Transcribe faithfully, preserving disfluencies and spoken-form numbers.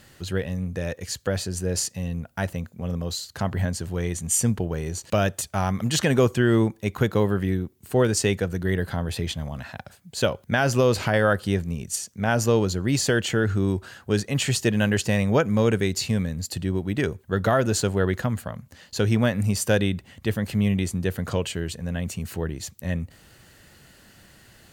was written that expresses this in, I think, one of the most comprehensive ways and simple ways. But um, I'm just going to go through a quick overview for the sake of the greater conversation I want to have. So Maslow's hierarchy of needs. Maslow was a researcher who was interested in understanding what motivates humans to do what we do, regardless of where we come from. So he went and he studied different communities and different cultures in the nineteen forties. And